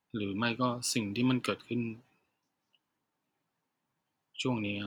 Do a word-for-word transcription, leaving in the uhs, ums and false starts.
หรือไม่ก็สิ่งที่มันเกิดขึ้นช่วงนี้